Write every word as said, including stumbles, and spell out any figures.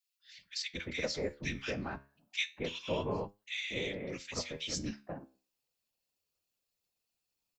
Yo sí creo que es un tema que todo eh, profesionista